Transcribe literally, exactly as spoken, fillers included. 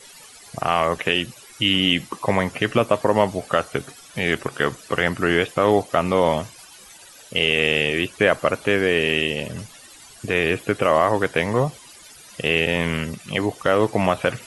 Ah, ok. ¿Y como en qué plataforma buscaste? Eh, porque, por ejemplo, yo he estado buscando, eh, viste, aparte de, de este trabajo que tengo, eh, he buscado cómo hacer